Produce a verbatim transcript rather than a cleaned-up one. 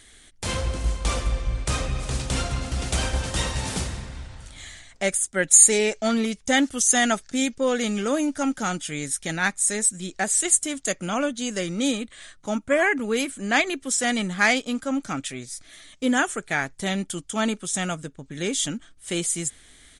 Experts say only ten percent of people in low-income countries can access the assistive technology they need, compared with ninety percent in high-income countries. In Africa, ten to twenty percent of the population faces